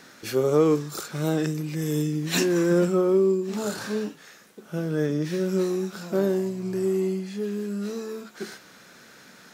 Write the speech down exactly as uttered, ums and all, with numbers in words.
hoog, hij leven hoog. Hij leven hoog, hij leven hoog.